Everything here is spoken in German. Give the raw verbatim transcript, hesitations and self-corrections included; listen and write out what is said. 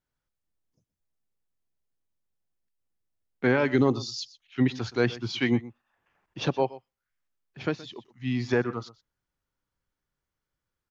Ja, genau, das ist für mich das Gleiche. Deswegen, ich habe auch, ich weiß nicht, ob, wie sehr du das